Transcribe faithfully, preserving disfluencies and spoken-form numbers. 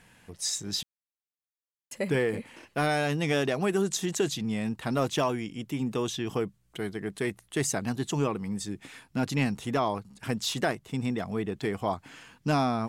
持续。对，呃，那个两位都是其实这几年谈到教育，一定都是会对这个最最闪亮、最重要的名字。那今天很提到，很期待听听两位的对话。那